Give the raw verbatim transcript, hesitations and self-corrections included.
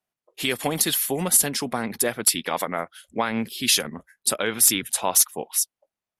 He appointed former central bank deputy governor Wang Qishan to oversee the task force.